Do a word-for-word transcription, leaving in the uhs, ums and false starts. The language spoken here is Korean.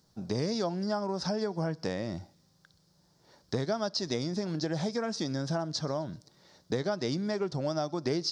내 역량으로 살려고 할 때 내가 마치 내 인생 문제를 해결할 수 있는 사람처럼 내가 내 인맥을 동원하고 내